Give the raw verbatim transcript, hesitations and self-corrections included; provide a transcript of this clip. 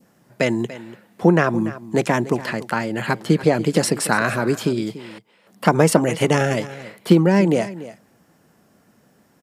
เป็นผู้นำในการปลูกถ่ายไตนะครับที่พยายามที่จะศึกษาหาวิธีทำให้สำเร็จให้ได้ทีมแรกเนี่ย